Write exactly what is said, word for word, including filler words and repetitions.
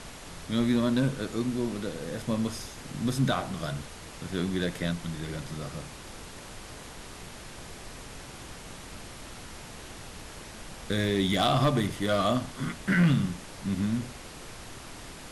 Ja, wie man, ne? Irgendwo, erstmal muss, müssen Daten ran. Das ist ja irgendwie der Kern von dieser ganzen Sache. Äh, ja, habe ich, ja. mhm.